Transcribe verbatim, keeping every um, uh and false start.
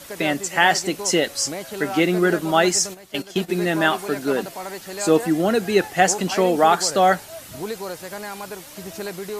fantastic tips for getting rid of mice and keeping them out for good. So if you want to be a pest control rock star,